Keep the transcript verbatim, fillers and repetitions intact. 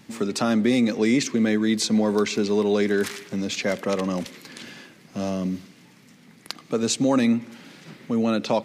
For the time being, at least, we may read some more verses a little later in this chapter. I don't know. Um, but this morning, we want to talk